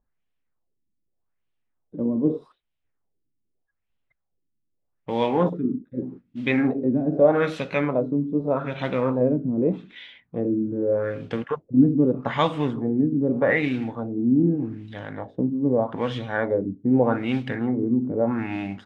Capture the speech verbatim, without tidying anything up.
هو بص هو بص بن... لا ثواني بس أكمل عشان توصل آخر حاجة أقولها لك معلش. ال... أنت بتقول بالنسبة للتحفظ بالنسبة لباقي المغنيين، يعني عصام صوصة ما يعتبرش حاجة، في مغنيين تانيين بيقولوا كلام